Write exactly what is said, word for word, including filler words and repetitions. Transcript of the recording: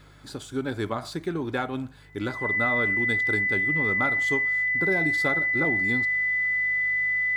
Organizaciones de base que lograron en la jornada del lunes treinta y uno de marzo realizar la audiencia